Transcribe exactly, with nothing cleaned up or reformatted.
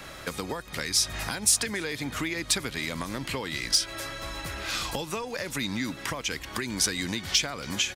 of the workplace and stimulating creativity among employees. Although every new project brings a unique challenge,